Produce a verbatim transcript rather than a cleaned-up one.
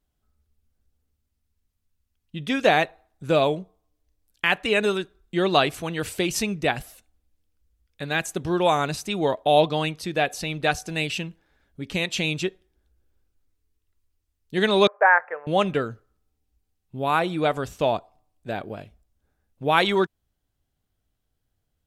You do that, though, at the end of the, your life when you're facing death. And that's the brutal honesty. We're all going to that same destination. We can't change it. You're going to look back and wonder why you ever thought that way. Why you were